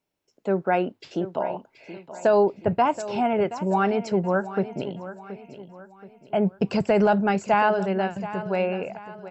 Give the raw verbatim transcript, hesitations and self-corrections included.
the right people. So the best candidates wanted to work with me. And because they loved my style, or they loved the way